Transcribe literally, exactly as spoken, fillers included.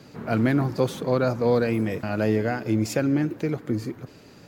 Al menos dos horas, dos horas y media. A la llegada, inicialmente los principios.